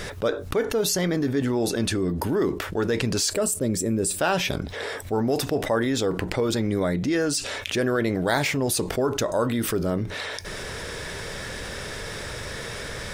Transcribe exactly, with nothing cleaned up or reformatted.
But put those same individuals into a group where they can discuss things in this fashion, where multiple parties are proposing new ideas, generating rational support to argue for them.